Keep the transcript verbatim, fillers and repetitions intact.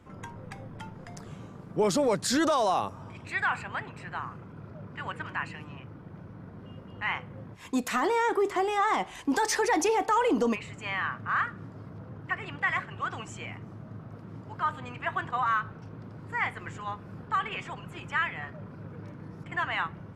我说我知道了。你知道什么？你知道？对我这么大声音？哎，你谈恋爱归谈恋爱，你到车站接下刀里你都没时间啊啊！他给你们带来很多东西，我告诉你，你别昏头啊！再怎么说，刀里也是我们自己家人，听到没有？